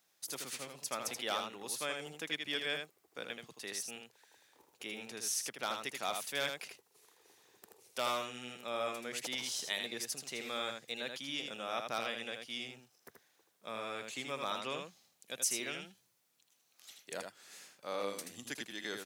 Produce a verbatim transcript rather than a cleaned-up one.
Was da vor fünfundzwanzig Jahren los war im Hintergebirge bei den Protesten gegen das geplante Kraftwerk. Dann äh, möchte ich einiges zum Thema Energie, erneuerbare Energie, äh, Klimawandel erzählen. Ja, äh, im Hintergebirge